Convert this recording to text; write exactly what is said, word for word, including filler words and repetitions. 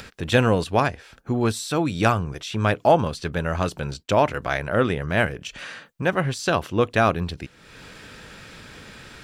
the general's wife, who was so young that she might almost have been her husband's daughter by an earlier marriage, never herself looked out into the